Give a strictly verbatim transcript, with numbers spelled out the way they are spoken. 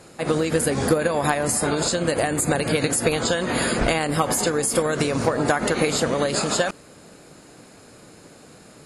I believe is a good Ohio solution that ends Medicaid expansion and helps to restore the important doctor-patient relationship.